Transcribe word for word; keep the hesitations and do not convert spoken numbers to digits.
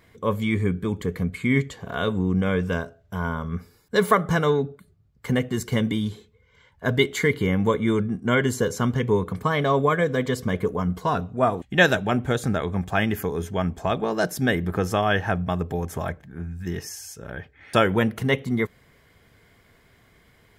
of you who built a computer will know that um, the front panel connectors can be a bit tricky, and what you'll notice that some people will complain, oh, why don't they just make it one plug? Well, you know that one person that will complain if it was one plug? Well, that's me, because I have motherboards like this. So, so when connecting your